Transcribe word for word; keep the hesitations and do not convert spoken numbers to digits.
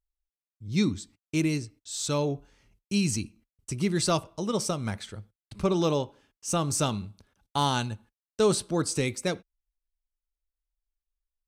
use. It is so easy to give yourself a little something extra, to put a little some some on those sports stakes that